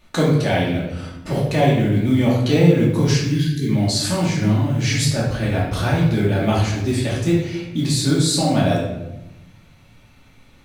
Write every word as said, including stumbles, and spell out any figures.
Comme Kyle. Pour Kyle le New-Yorkais, le Coach-Week commence fin juin, juste après la Pride, la marche des fiertés. Il se sent malade.